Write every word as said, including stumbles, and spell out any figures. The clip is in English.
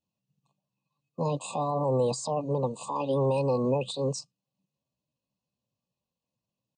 Nightfall and the assortment of fighting men and merchants